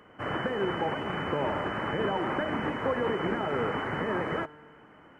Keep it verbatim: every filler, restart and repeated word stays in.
del momento, el auténtico y original, el